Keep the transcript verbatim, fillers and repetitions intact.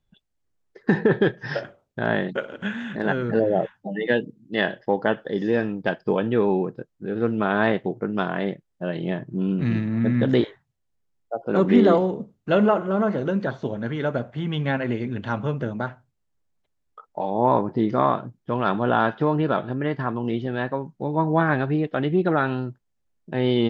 ใช่นั่นแหละก็เลยแบบตอนนี้ก็เนี่ยโฟกัสไอ้เรื่องจัดสวนอยู่หรือต้นไม้ปลูกต้นไม้อะไรเงี้ยอืมอืมันก็ดีมก็สนุกดี เออพี่แล้วแล้วแล้วแล้วนอกจากเรื่องจัดสวนนะพี่แล้วแบบพี่มีงานอะไรอย่างอื่นทำเพิ่มเติมป่ะอ๋อบางทีก็ช่วงหลังเวลาช่วงที่แบบถ้าไม่ได้ทำตรงนี้ใช่ไหมก็ก็ว่างๆครับพี่ตอนนี้พี่กำลังไอ้